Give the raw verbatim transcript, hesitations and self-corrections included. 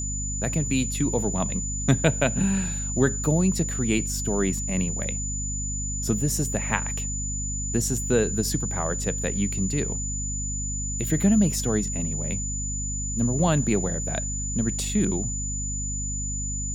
That can be too overwhelming. We're going to create stories anyway. So this is the hack. This is the, the superpower tip that you can do. If you're going to make stories anyway, number one, be aware of that. Number two,